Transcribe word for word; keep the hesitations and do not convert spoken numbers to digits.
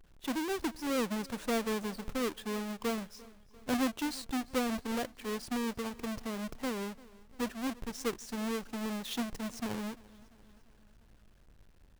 She could not observe Mister Fairweather's approach along the grass, and had just stooped down to lecture a small black and tan terrier, which would persist in walking in the sheet and smelling it.